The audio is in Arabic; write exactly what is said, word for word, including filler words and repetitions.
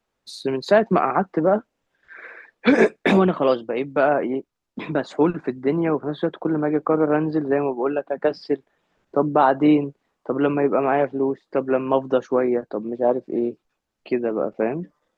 بس من ساعة ما قعدت بقى وانا خلاص بقيت بقى ايه، مسحول في الدنيا. وفي نفس الوقت كل ما اجي اقرر انزل زي ما بقول لك اكسل. طب بعدين، طب لما يبقى معايا فلوس، طب لما افضى شوية، طب مش عارف ايه كده بقى، فاهم؟